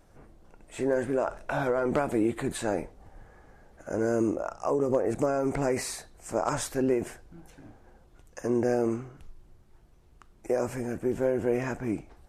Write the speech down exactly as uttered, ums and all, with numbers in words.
She knows me like her own brother, you could say. And um, all I want is my own place for us to live. Okay. And um, yeah, I think I'd be very, very happy